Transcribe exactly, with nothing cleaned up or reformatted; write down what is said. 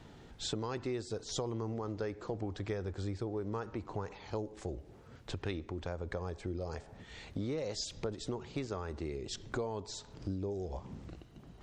Some ideas that Solomon one day cobbled together because he thought well, it might be quite helpful to people to have a guide through life. Yes, but it's not his idea, it's God's law.